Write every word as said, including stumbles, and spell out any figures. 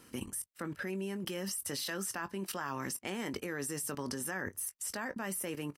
Things. From premium gifts to show-stopping flowers and irresistible desserts. Start by saving